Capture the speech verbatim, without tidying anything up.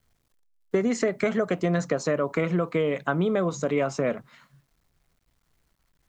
te dice qué es lo que tienes que hacer o qué es lo que a mí me gustaría hacer.